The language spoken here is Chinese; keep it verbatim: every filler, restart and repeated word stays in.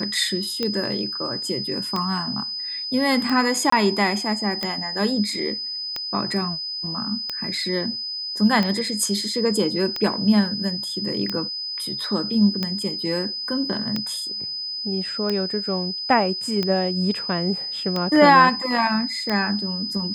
持续的一个解决方案了，因为他的下一代、下下代难道一直保障吗？还是总感觉这是其实是个解决表面问题的一个举措，并不能解决根本问题。你说有这种代际的遗传是吗？对啊，对啊，是啊，总总